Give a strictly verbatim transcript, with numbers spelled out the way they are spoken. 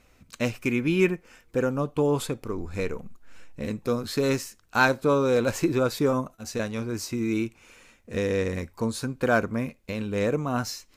escribir, pero no todos se produjeron. Entonces, harto de la situación, hace años decidí eh, concentrarme en leer más